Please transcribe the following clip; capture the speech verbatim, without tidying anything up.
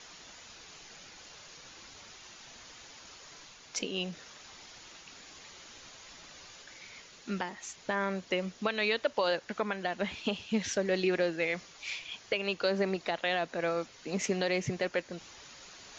Sí, bastante. Bueno, yo te puedo recomendar solo libros de técnicos de mi carrera, pero si no eres intérprete